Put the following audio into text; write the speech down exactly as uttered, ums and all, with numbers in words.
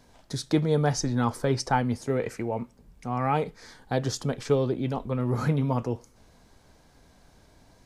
just give me a message and I'll FaceTime you through it if you want. All right, uh, just to make sure that you're not going to ruin your model.